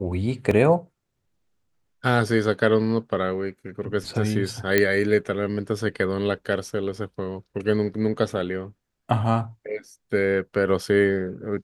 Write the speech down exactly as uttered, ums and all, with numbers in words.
Wii, creo. Ah, sí, sacaron uno para Wii, que creo que este sí, es- Salió. ahí, ahí literalmente se quedó en la cárcel ese juego, porque nun- nunca salió. Ajá. Este, pero sí,